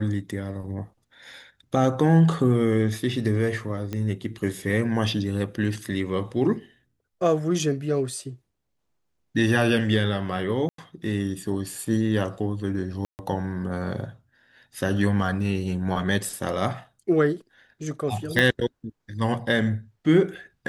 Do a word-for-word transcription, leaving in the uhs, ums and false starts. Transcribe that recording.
littéralement. Par contre, euh, si je devais choisir une équipe préférée, moi je dirais plus Liverpool. Ah oui, j'aime bien aussi. Déjà, j'aime bien la maillot et c'est aussi à cause de joueurs comme euh, Sadio Mané et Mohamed Salah. Oui, je confirme. Après, l'autre saison un peu.